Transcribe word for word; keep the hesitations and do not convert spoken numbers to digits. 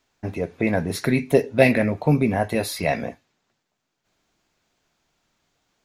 Le varianti appena descritte vengano combinate assieme.